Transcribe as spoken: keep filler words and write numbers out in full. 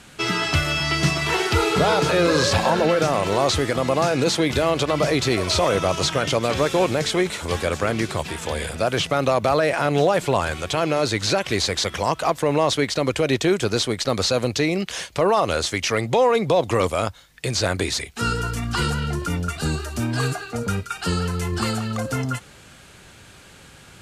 That is On the Way Down. Last week at number nine, this week down to number eighteen. Sorry about the scratch on that record. Next week, we'll get a brand new copy for you. That is Spandau Ballet and Lifeline. The time now is exactly six o'clock, up from last week's number twenty-two to this week's number seventeen. Piranhas featuring Boring Bob Grover in Zambezi.